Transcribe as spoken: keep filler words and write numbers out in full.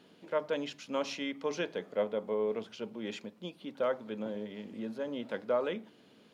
prawda, niż przynosi pożytek, prawda, bo rozgrzebuje śmietniki, tak, jedzenie i tak dalej.